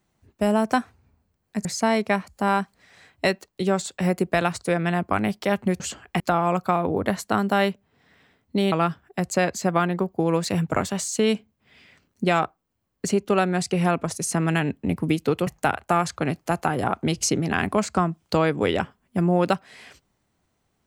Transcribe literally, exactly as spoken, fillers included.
pelätä, että säikähtää, että jos heti pelästyy ja menee paniikkiin, että nyt että alkaa uudestaan tai niin, että se, se vaan niin kuin kuuluu siihen prosessiin. Ja siitä tulee myöskin helposti semmoinen niin kuin vitutus, että taasko nyt tätä ja miksi minä en koskaan toivu ja, ja muuta.